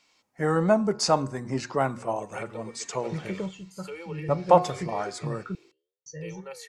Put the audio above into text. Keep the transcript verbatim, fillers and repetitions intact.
He remembered something his grandfather had once told him, that butterflies were a